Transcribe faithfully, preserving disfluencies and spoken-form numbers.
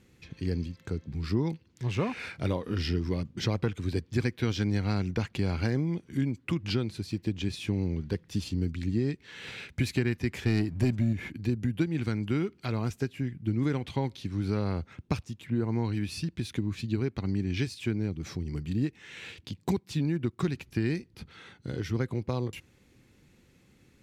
Yann Vidcock, bonjour. Bonjour. Alors, je, vous, je rappelle que vous êtes directeur général d'Arkea R E M, une toute jeune société de gestion d'actifs immobiliers, puisqu'elle a été créée début, début deux mille vingt-deux. Alors, un statut de nouvel entrant qui vous a particulièrement réussi, puisque vous figurez parmi les gestionnaires de fonds immobiliers qui continuent de collecter. Euh, je voudrais qu'on parle